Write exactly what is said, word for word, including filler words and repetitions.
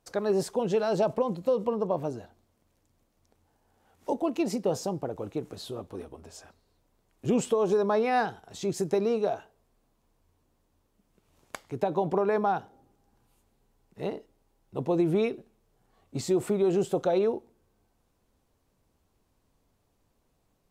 As carnes descongeladas já pronto, todo pronto para fazer. Ou qualquer situação para qualquer pessoa pode acontecer. Justo hoje de manhã, a Chico se te liga, que está com problema, eh? não pode vir, e seu filho justo caiu.